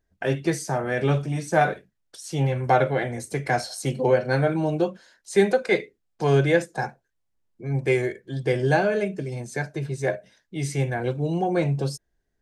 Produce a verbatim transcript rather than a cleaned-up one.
Hay que saberla utilizar. Sin embargo, en este caso, si gobernando el mundo, siento que podría estar de- del lado de la inteligencia artificial y si en algún momento